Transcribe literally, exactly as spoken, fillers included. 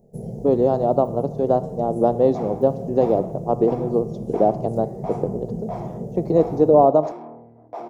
Böyle yani adamlara söylersin ya ben mezun olacağım size geldim. Haberiniz olsun böyle erkenden kapatabilirsin. Çünkü neticede o adam